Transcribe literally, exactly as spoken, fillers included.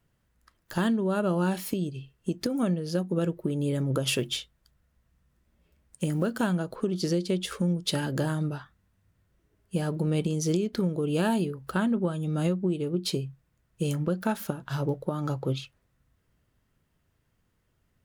Kandi waaba wafiire itungo niriza kuba rikwiniire mugasho ki? Embwa ekanga kuhurikiza eki ekifungu kyagamba. Yaguma erinzire itungo ryayo kandi bwanyuma y'obwire bukye embwa ekafa ahabw'okwanga kurya.